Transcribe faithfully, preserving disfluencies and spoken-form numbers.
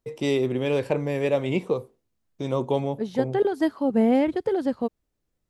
que primero dejarme ver a mis hijos, si no, ¿cómo, Pues yo te cómo? los dejo ver, yo te los dejo.